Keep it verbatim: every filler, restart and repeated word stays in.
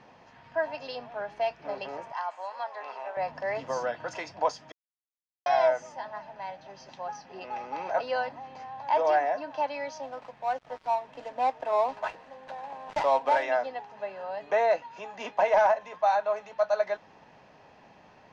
Perfectly Imperfect, my mm-hmm. latest album under Viva Records. Viva Records, kay Boss V. Yes, um, ang aking manager si Boss V. Mm-hmm. Ayun. At yung, yung career single ko po, the song Kilometro. Sobra yan. Narinig niyo na po ba yun? Be, hindi pa yan, hindi pa ano, hindi pa talaga.